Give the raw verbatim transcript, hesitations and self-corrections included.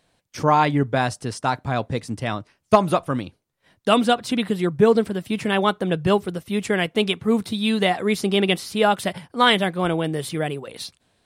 try your best to stockpile picks and talent. Thumbs up for me. Thumbs up, too, because you're building for the future, and I want them to build for the future, and I think it proved to you that recent game against the Seahawks that Lions aren't going to win this year anyways.